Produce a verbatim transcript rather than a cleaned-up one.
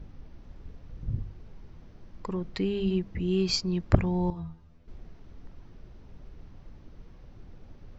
крутые песни про